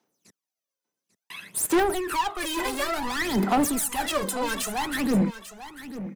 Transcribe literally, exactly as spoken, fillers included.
Still in property, a yellow line, also scheduled to launch one hundred.